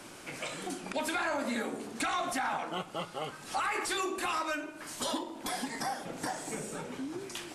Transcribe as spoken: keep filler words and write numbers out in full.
What's the matter with you? Calm down. I too common.